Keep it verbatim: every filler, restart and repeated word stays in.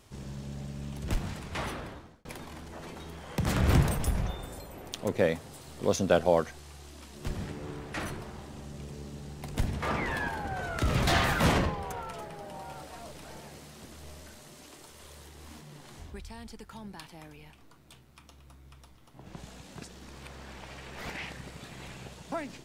Okay, it wasn't that hard. Return to the combat area. Frank!